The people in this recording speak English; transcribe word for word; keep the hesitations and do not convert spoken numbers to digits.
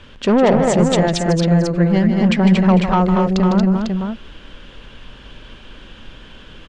Joel, said Jasper, leaning over him and trying to help Polly lift him up.